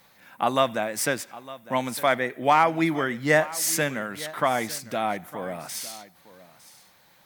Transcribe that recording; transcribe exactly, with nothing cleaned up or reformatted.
I love that. It says, Romans five eight, while we were yet sinners, Christ died for us.